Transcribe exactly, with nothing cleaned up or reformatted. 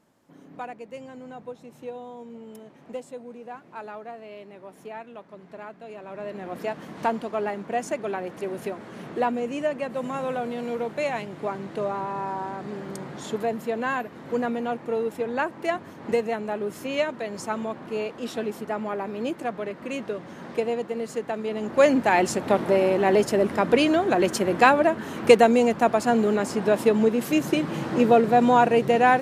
para que tengan una posición de seguridad a la hora de negociar los contratos y a la hora de negociar tanto con las empresas y con la distribución. La medida que ha tomado la Unión Europea en cuanto a subvencionar una menor producción láctea, desde Andalucía pensamos que, y solicitamos a la ministra por escrito, que debe tenerse también en cuenta el sector de la leche del caprino, la leche de cabra, que también está pasando una situación muy difícil, y volvemos a reiterar